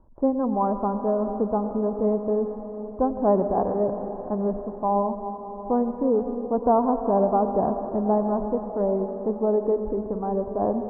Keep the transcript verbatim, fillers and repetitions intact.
Say no more, Sancho, said Don Quixote at this. Don't try to batter it, and risk a fall. For in truth, what thou hast said about death, in thy rustic phrase, is what a good preacher might have said.